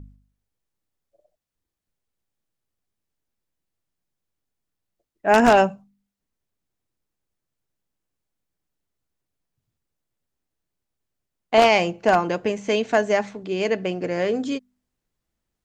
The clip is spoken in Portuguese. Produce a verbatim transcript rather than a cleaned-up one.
Aham. É, então, daí eu pensei em fazer a fogueira bem grande.